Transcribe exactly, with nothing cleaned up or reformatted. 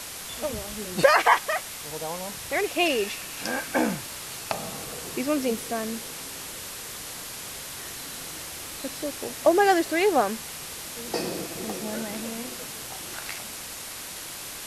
Hold that one on? They're in a cage. These ones need sun. That's so cool. Oh my god, there's three of them. There's one right here.